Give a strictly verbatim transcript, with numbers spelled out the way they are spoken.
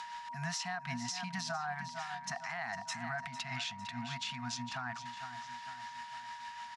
In this happiness, he desired to add to the reputation to which he was entitled.